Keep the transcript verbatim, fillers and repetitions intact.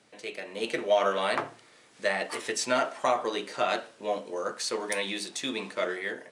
Take a naked water line that, if it's not properly cut, won't work, so we're going to use a tubing cutter here.